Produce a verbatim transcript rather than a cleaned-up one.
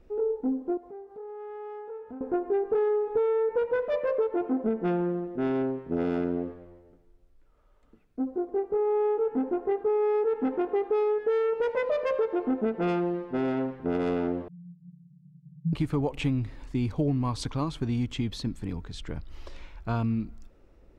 Thank you for watching the Horn Masterclass for the YouTube Symphony Orchestra. Um,